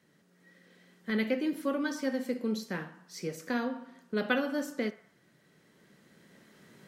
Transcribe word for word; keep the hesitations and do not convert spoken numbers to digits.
En aquest informe s'hi ha de fer constar, si escau, la part de despesa